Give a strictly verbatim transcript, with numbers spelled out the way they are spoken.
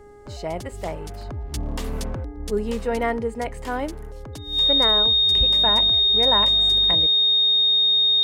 share the stage. Will you join Anders next time? For now, kick back, relax, and